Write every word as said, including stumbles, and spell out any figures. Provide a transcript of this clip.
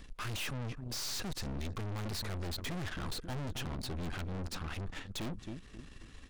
I shall certainly bring my discoveries to the house on the chance of you having the time to